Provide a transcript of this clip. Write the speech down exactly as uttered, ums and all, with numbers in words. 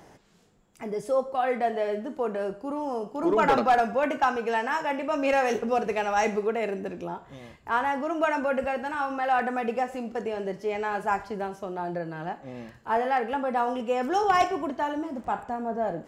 அந்த so called அந்த இது போட்டு குறு குறும்படம் படம் போட்டு காமிக்கலன்னா கண்டிப்பா மீரா வெளில போறதுக்கான வாய்ப்பு கூட இருந்திருக்கலாம். ஆனா குறும்படம் போட்டு காட்டினா அவன் மேல ஆட்டோமேட்டிக்கா சிம்பத்தி வந்துருச்சு, ஏன்னா சாட்சி தான் சொன்னான்றனால அதெல்லாம் இருக்கலாம். பட் அவங்களுக்கு எவ்வளவு வாய்ப்பு கொடுத்தாலுமே அது பத்தாம தான் இருக்கு.